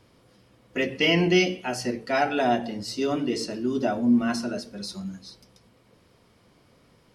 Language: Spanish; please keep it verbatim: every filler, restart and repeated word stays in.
Pretende acercar la atención de salud aún más a las personas.